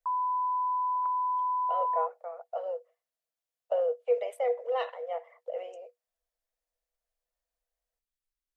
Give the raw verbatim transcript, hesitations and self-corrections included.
Ờ, có, có, ừ. Ừ, phim đấy xem cũng lạ nhỉ? Tại vì